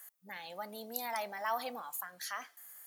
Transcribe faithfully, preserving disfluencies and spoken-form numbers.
ไหนวันนี้มีอะไรมาเล่าให้หมอฟังคะ